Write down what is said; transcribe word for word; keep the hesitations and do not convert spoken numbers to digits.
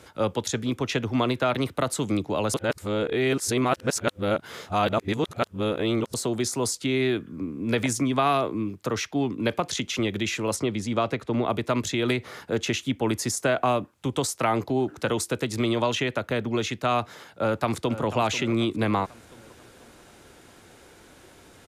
potřebný počet humanitárních pracovníků, ale v souvislosti nevyznívá trošku nepatřičně, když vlastně vyzýváte k tomu, aby tam přijeli čeští policisté a tuto stránku, kterou jste teď zmiňoval, že je také důležitá, tam v tom prohlášení nemá.